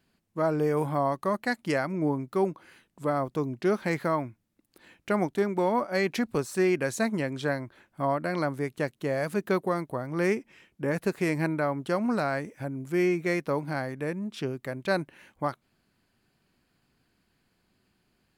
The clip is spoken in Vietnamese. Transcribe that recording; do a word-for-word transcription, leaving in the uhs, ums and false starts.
và liệu họ có cắt giảm nguồn cung vào tuần trước hay không. Trong một tuyên bố, A C C C đã xác nhận rằng họ đang làm việc chặt chẽ với cơ quan quản lý để thực hiện hành động chống lại hành vi gây tổn hại đến sự cạnh tranh hoặc